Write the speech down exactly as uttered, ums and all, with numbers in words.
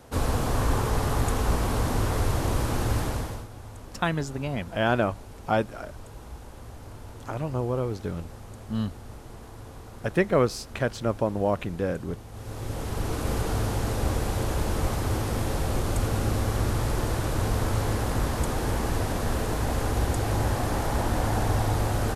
Time is the game. Yeah, I know. I, I, I don't know what I was doing. Mm. I think I was catching up on The Walking Dead with...